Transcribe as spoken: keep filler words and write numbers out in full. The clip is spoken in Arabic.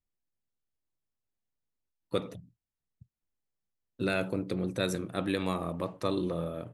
كنت لا كنت ملتزم قبل ما ابطل.